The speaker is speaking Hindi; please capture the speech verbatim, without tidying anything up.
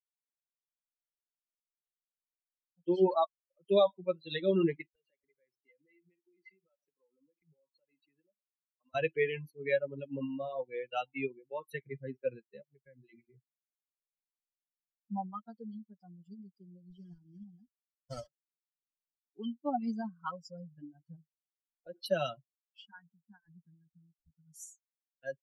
तो आप तो आपको पता चलेगा उन्होंने कितना सैक्रिफाइस किया है। मैं मेरे को इसी बात से प्रॉब्लम है कि बहुत सारी चीज़ें ना हमारे पेरेंट्स वगैरह मतलब मम्मा हो गए, दादी हो गए, बहुत सैक्रिफाइस कर देते हैं अपनी फैमिली के लिए। मम्मा का तो नहीं पता मुझे, लेकिन मेरी जो नानी है ना, हाँ, उनको हमेशा हाउस वाइफ बनना था। अच्छा, शादी शादी करना था उनको बस।